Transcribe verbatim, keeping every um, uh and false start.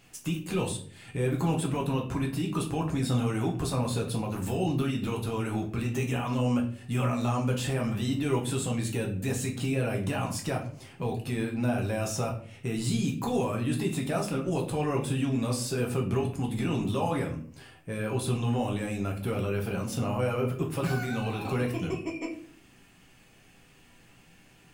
Stickloss. Vi kommer också prata om att politik och sport minsann hör ihop på samma sätt som att våld och idrott hör ihop. Lite grann om Göran Lamberts hemvideor också som vi ska dissekera, granska och närläsa. J K, justitiekanslern, åtalar också Jonas för brott mot grundlagen. Och som de vanliga inaktuella referenserna. Har jag uppfattat innehållet korrekt nu?